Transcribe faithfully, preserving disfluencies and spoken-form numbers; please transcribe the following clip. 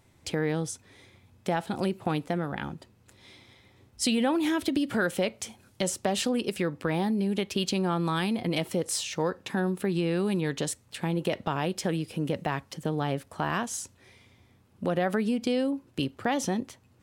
materials, definitely point them around. So you don't have to be perfect, especially if you're brand new to teaching online and if it's short term for you and you're just trying to get by till you can get back to the live class. Whatever you do, be present